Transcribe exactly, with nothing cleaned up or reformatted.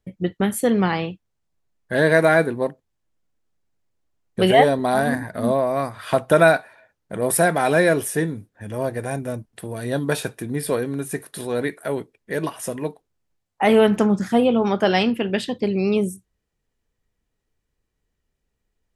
بتمثل معاه. هي غادة عادل برضه. كانت بجد. هي معاه، اه اه حتى انا اللي هو صعب عليا السن، اللي هو يا جدعان ده انتوا ايام باشا التلميذ وايام الناس دي كنتوا صغيرين قوي، ايه اللي حصل لكم؟ ايوه، انت متخيل هما طالعين في الباشا تلميذ؟